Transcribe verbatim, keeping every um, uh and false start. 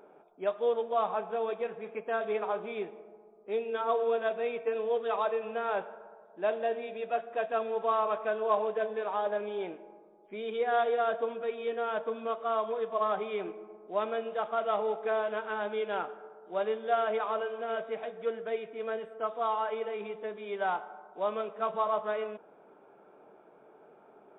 يقول الله عز وجل في كتابه العزيز: إن أول بيت وضع للناس للذي ببكة مباركا وهدى للعالمين فيه آيات بينات مقام إبراهيم ومن دخله كان آمنا ولله على الناس حج البيت من استطاع إليه سبيلا ومن كفر فإن